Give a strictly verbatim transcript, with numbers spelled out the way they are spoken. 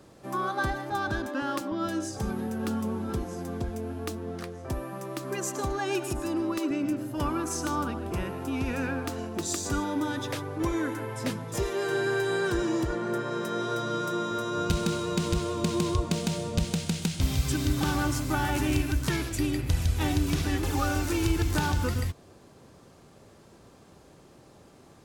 All I thought about was you. Crystal Lake's been waiting for us all to get here. There's so much work to do. Tomorrow's Friday the thirteenth, and you've been worried about the